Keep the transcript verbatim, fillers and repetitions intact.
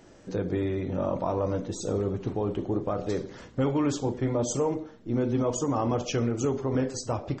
პარლამენტის წევრები თუ პოლიტიკური პარტიები. მე ვგულისხმობ იმას, რომ იმედი მაქვს, რომ ამ არჩევნებზე უფრო მეტს დაფიქრებთ